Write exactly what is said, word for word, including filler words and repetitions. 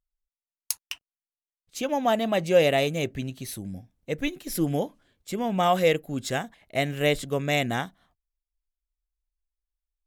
Chiemo mane ma ji ohero ahinya e piny Kisumo? E piny Kisumo, chiemo ma oher kucha en rech gomena.